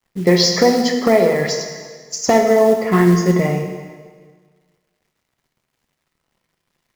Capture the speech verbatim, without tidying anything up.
their strange prayers several times a day.